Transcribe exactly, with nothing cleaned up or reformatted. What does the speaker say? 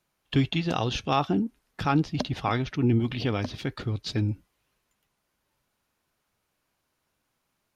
Durch diese Aussprachen kann sich die Fragestunde möglicherweise verkürzen.